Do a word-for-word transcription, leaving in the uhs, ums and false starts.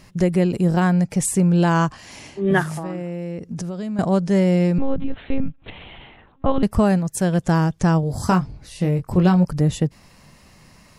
דגל איראן כסמלה. נכון. ודברים מאוד, מאוד יפים. אורלי כהן עוצרת התערוכה שכולה מוקדשת